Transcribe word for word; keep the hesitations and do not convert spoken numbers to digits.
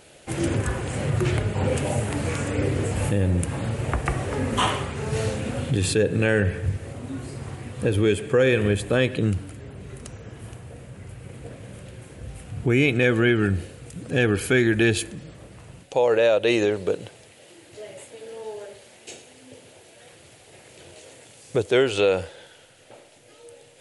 And just sitting there, as we was praying, we was thinking, we ain't never even ever figured this part out either, but but there's a